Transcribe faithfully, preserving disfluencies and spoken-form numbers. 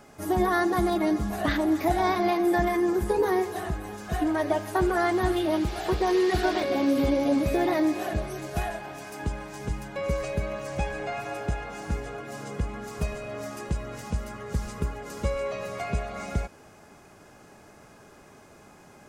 සලාමලරම් පහන් කරලෙන් දොලන් මුතුමල් මදක් සමානවියන් උදන්න කොබෙන් මුතුරන්